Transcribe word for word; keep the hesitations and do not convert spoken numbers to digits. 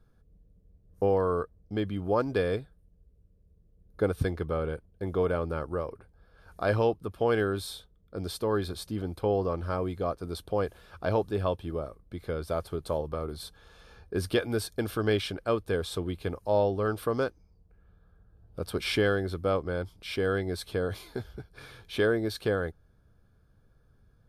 Or maybe one day, going to think about it and go down that road. I hope the pointers and the stories that Stephen told on how he got to this point, I hope they help you out, because that's what it's all about, is, is getting this information out there so we can all learn from it. That's what sharing is about, man. Sharing is caring. Sharing is caring.